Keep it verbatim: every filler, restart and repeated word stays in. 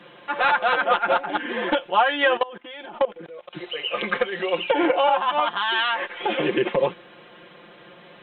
Why are you a volcano? I'm gonna go. Oh,